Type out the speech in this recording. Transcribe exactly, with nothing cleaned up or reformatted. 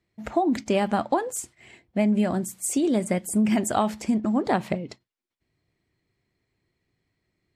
Punkt, der bei uns, wenn wir uns Ziele setzen, ganz oft hinten runterfällt.